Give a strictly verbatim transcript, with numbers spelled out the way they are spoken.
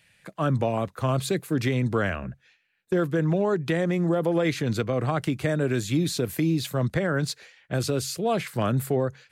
I'm Bob Komsic for Jane Brown. There have been more damning revelations about Hockey Canada's use of fees from parents as a slush fund for